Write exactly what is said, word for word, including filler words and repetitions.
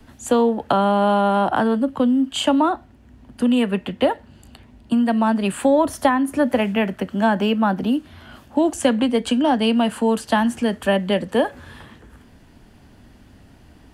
So அது வந்து கொஞ்சமாக துணியை விட்டுட்டு இந்த மாதிரி ஃபோர் ஸ்டாண்ட்ஸில் த்ரெட் எடுத்துக்கோங்க. அதே மாதிரி ஹூக்ஸ் எப்படி தைச்சிங்களோ அதே மாதிரி ஃபோர் ஸ்டாண்ட்ஸில் த்ரெட் எடுத்து